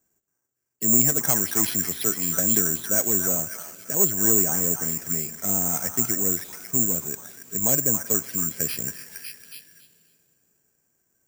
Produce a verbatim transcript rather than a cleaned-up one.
and we had the conversations with certain vendors, that was uh, that was really eye-opening to me. Uh, I think it was, who was it? It might have been thirteen Fishing.